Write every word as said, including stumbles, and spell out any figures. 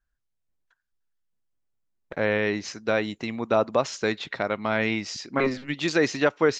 É, isso daí tem mudado bastante, cara. Mas, mas me diz aí, você já foi assim